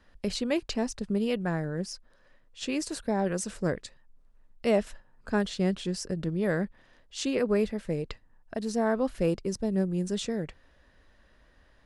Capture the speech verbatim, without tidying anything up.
If she make jest of many admirers, she is described as a flirt. If, conscientious and demure, she await her fate, a desirable fate is by no means assured.